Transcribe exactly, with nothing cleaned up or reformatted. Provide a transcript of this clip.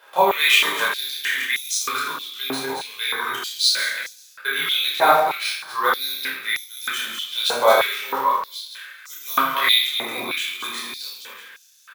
Power ratio tends to reach silicon printed labor to seconds, but even the Catholics, the remnant of the religions tested by their forefathers, could not pay for the English police system.